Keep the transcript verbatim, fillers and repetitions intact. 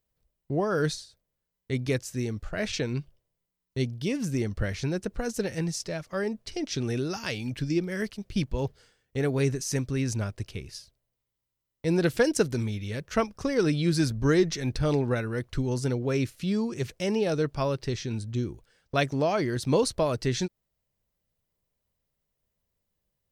Worse, it gets the impression, it gives the impression that the president and his staff are intentionally lying to the American people in a way that simply is not the case. In the defense of the media, Trump clearly uses bridge and tunnel rhetoric tools in a way few, if any, other politicians do. Like lawyers, most politicians